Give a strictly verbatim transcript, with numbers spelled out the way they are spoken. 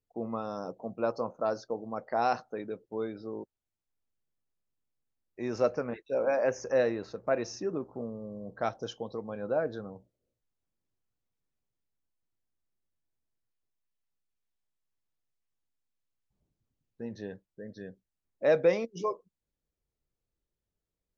com uma, completa uma frase com alguma carta e depois o... Exatamente, é, é, é isso. É parecido com Cartas contra a Humanidade, não? Entendi, entendi. É bem, jo-